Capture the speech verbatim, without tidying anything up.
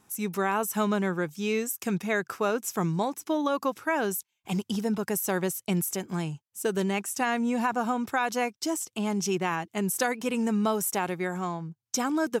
You browse homeowner reviews, compare quotes from multiple local pros, and even book a service instantly. So the next time you have a home project, just Angie that and start getting the most out of your home. Download the